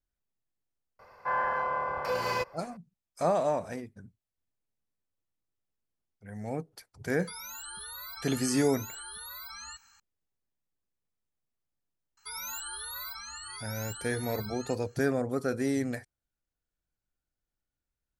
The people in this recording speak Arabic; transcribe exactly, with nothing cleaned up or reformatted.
اه اه اه اي كده. ريموت ت تلفزيون. آه ت مربوطة. طب ت مربوطة دي ن-